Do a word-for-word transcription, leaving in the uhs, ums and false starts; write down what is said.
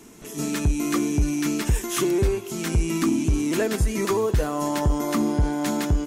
Shake it, let me see you go down.